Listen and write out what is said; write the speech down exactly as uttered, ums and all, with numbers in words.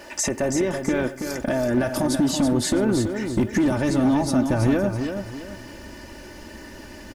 C'est-à-dire que euh, la transmission osseuse et puis la résonance intérieure